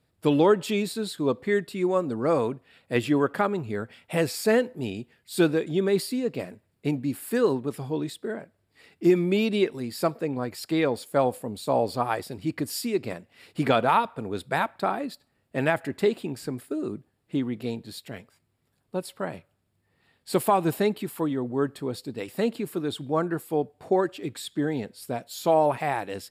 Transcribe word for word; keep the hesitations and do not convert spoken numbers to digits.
The Lord Jesus, who appeared to you on the road as you were coming here, has sent me so that you may see again and be filled with the Holy Spirit." Immediately, something like scales fell from Saul's eyes, and he could see again. He got up and was baptized, and after taking some food, he regained his strength. Let's pray. So, Father, thank you for your word to us today. Thank you for this wonderful porch experience that Saul had as